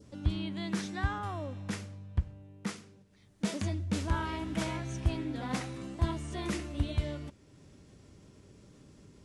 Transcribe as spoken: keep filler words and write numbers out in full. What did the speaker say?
Die sind schlau. Wir sind die Weinbergskinder, das sind wir.